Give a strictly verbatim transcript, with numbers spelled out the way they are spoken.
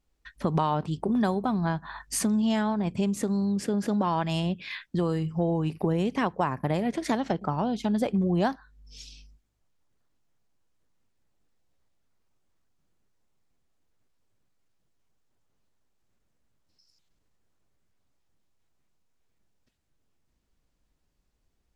Phở bò thì cũng nấu bằng à, xương heo này, thêm xương xương xương bò này, rồi hồi quế thảo quả, cái đấy là chắc chắn là phải có rồi cho nó dậy mùi á.